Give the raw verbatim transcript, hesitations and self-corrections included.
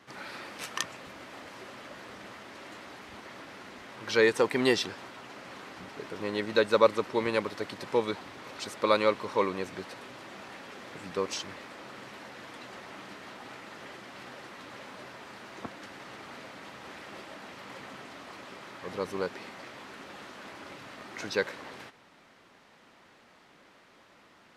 Grzeje całkiem nieźle. Tutaj pewnie nie widać za bardzo płomienia, bo to taki typowy przy spalaniu alkoholu niezbyt widoczny. Od razu lepiej. Czuć jak